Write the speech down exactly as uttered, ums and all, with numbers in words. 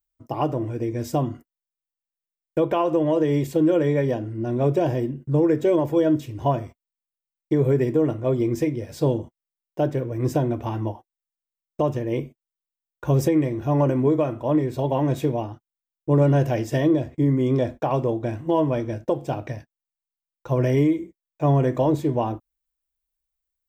打動佢哋嘅心，又教導我哋信咗你嘅人能夠真係努力將個福音傳開，叫佢哋都能夠認識耶穌，得着永生嘅盼望。多謝你，求聖靈向我哋每個人講你所講嘅說話，無論係提醒嘅、勸勉嘅、教導嘅、安慰嘅、督責嘅，求你向我哋講說話，